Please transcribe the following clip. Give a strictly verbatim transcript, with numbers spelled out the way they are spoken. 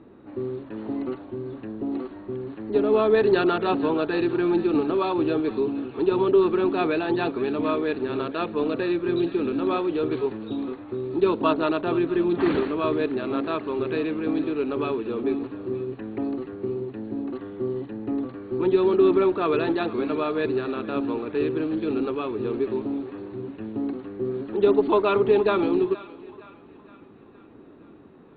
Jona wer nyana da fonga dai prem njuno na babu jambiku njo mondo prem ka bela njang me na wer nyana da fonga dai prem njuno na babu jambiku njo pasana ta prem njuno na wer nyana da fonga dai prem njuno na babu jambiku njo mondo prem ka bela njang me na wer nyana da fonga dai prem njuno na babu jambiku njo ko fogar uten ka me